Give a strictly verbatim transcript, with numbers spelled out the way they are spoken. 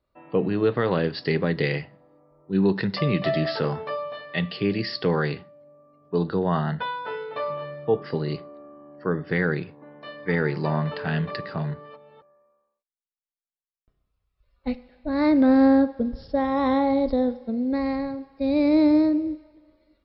But we live our lives day by day. We will continue to do so, and Katie's story will go on, hopefully, for a very, very long time to come. I climb up inside of the mountain,